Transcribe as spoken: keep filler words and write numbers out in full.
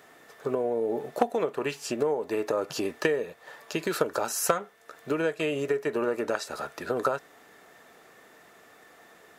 その個々の取引のデータが消えて、結局その合算、どれだけ入れてどれだけ出したかっていう、その合